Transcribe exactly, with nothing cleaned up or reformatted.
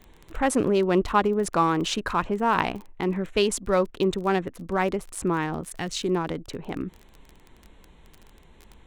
Presently, when Toddy was gone, she caught his eye, and her face broke into one of its brightest smiles as she nodded to him.